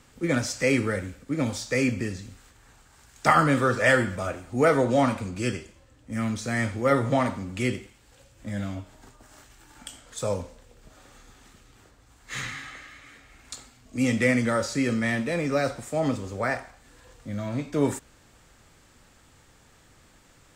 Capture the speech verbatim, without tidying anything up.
We're going to stay ready. We're going to stay busy. Thurman versus everybody. Whoever wanted can get it. You know what I'm saying? Whoever wanted can get it. You know? So, me and Danny Garcia, man. Danny's last performance was whack. You know, he threw a